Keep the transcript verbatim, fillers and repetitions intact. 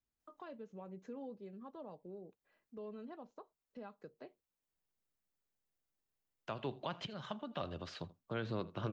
아카이브에서 많이 들어오긴 하더라고. 너는 해봤어? 대학교 때? 나도 과팅은 한 번도 안 해봤어. 그래서 난